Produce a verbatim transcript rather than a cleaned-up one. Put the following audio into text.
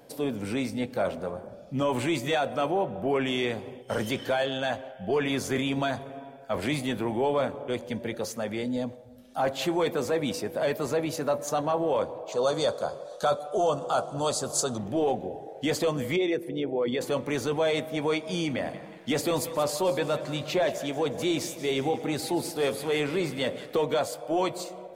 стоит в жизни каждого. Но в жизни одного более радикально, более зримо, а в жизни другого легким прикосновением. От чего это зависит? А это зависит от самого человека, как он относится к Богу. Если он верит в Него, если он призывает Его имя, если он способен отличать Его действия, Его присутствие в своей жизни, то Господь